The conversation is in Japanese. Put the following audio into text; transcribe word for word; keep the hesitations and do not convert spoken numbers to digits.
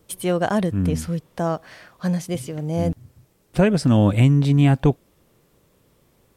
必要があるっていう、うん、そういったお話ですよね。例えばそのエンジニアと